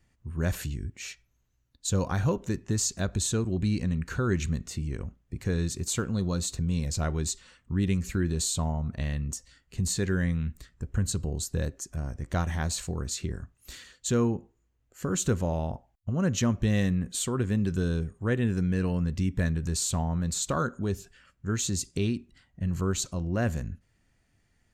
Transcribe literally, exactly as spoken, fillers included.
refuge. So I hope that this episode will be an encouragement to you, because it certainly was to me as I was reading through this psalm and considering the principles that uh, that God has for us here. So first of all, I want to jump in sort of into the right into the middle and the deep end of this psalm and start with verses eight and verse eleven.